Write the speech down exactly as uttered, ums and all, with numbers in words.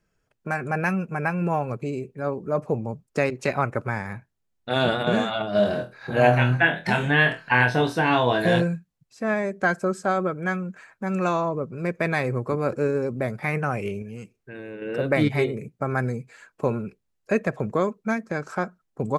มันมันนั่งมันนั่งมองอะพี่แล้วแล้วผมผมใจใจอ่อนกับหมา เออเออเออเออ อ่แล้วทำหน้าาทำหน้าตาเศร้าๆอ่ะเออนะใช่ตาเศร้าๆแบบนั่งนั่งรอแบบไม่ไปไหนผมก็แบบเออแบ่งให้หน่อยอย่างนี้เออพี่ ก็แบ่งให้ประมาณหนึ่งผมเอ้ยแต่ผมก็น่าจะค่าผมก็